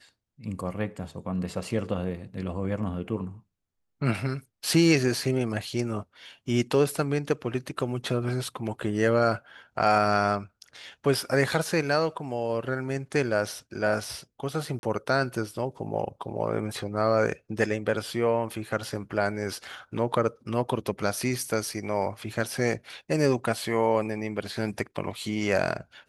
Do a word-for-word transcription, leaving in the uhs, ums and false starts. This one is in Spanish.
incorrectas o con desaciertos de, de los gobiernos de turno. Ujú. Sí, sí, sí, me imagino. Y todo este ambiente político muchas veces como que lleva a, pues, a dejarse de lado como realmente las, las cosas importantes, ¿no? Como, como mencionaba de, de la inversión, fijarse en planes no, car- no cortoplacistas, sino fijarse en educación, en inversión en tecnología,